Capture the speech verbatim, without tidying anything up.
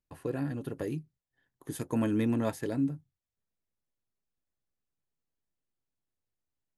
afuera, en otro país, quizás como el mismo Nueva Zelanda.